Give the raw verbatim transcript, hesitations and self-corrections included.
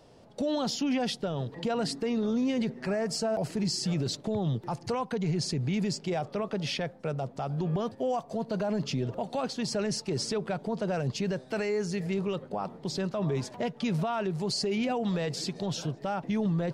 com a sugestão que elas têm linha de créditos oferecidas, como a troca de recebíveis, que é a troca de cheque pré-datado do banco, ou a conta garantida. Ocorre que Sua Excelência esqueceu que a conta garantida é treze vírgula quatro por cento ao mês. Equivale você ir ao médico se consultar e o médico